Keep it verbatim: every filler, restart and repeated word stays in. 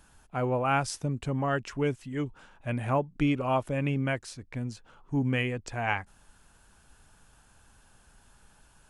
I will ask them to march with you and help beat off any Mexicans who may attack.